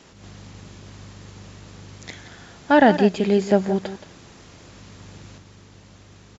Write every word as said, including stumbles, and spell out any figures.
а родителей зовут